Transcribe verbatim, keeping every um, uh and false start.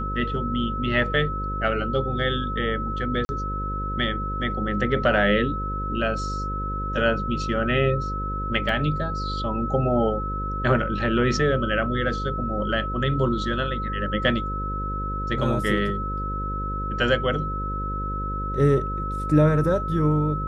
De hecho, mi, mi jefe, hablando con él eh, muchas veces, me, me comenta que para él las transmisiones mecánicas son como, bueno, él lo dice de manera muy graciosa, como la, una involución a la ingeniería mecánica. O sea, como ah, que, sí. ¿Estás de acuerdo? Eh, la verdad, yo